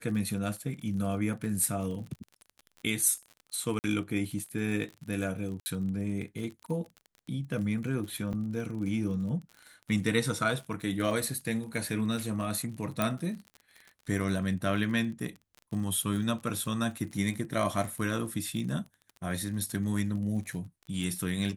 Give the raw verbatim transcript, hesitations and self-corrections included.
que mencionaste y no había pensado es sobre lo que dijiste de, de la reducción de eco y también reducción de ruido, ¿no? Me interesa, ¿sabes? Porque yo a veces tengo que hacer unas llamadas importantes, pero lamentablemente, como soy una persona que tiene que trabajar fuera de oficina, a veces me estoy moviendo mucho y estoy en el